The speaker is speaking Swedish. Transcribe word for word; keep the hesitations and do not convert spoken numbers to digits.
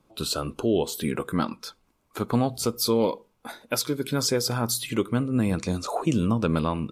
statusen på styrdokument. För på något sätt så, jag skulle väl kunna säga så här att styrdokumenten är egentligen skillnaden mellan